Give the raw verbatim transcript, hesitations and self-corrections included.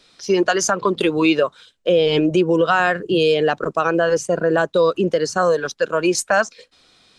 occidentales han contribuido en divulgar y en la propaganda de ese relato interesado de los terroristas,